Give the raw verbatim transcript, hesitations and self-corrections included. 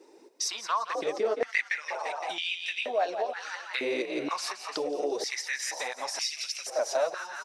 Sí, no, definitivamente, pero y te digo algo, eh, no sé tú si estés, eh, no sé si tú estás casado,